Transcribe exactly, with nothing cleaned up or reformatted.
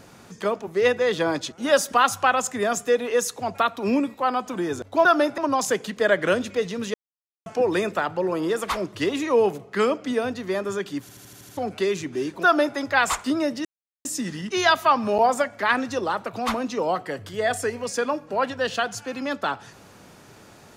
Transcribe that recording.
Campo verdejante e espaço para as crianças terem esse contato único com a natureza. Como também como nossa equipe era grande, pedimos de polenta, a bolonhesa com queijo e ovo, campeã de vendas aqui, com queijo e bacon. Também tem casquinha de siri e a famosa carne de lata com mandioca, que essa aí você não pode deixar de experimentar.